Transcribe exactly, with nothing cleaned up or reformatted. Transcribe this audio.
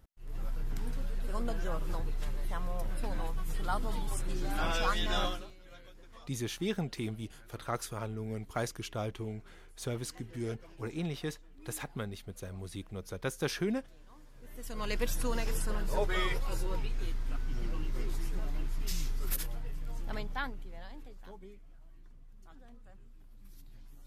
Secondo giorno, siamo, sono sull'autobus di San Giovanni. Diese schweren Themen wie Vertragsverhandlungen, Preisgestaltung, Servicegebühren oder ähnliches, das hat man nicht mit seinem Musiknutzer. Das ist das Schöne.